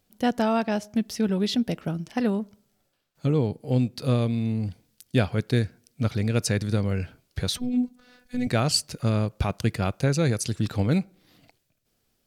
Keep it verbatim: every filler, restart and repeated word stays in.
Der Dauergast mit psychologischem Background. Hallo. Hallo und ähm, ja, heute nach längerer Zeit wieder mal per Zoom einen Gast, äh, Patrick Ratheiser, herzlich willkommen.